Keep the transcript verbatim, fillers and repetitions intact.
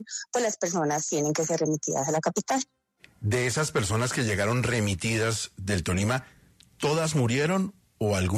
pues las personas tienen que ser remitidas a la capital. De esas personas que llegaron remitidas del Tolima, ¿todas murieron o algunas?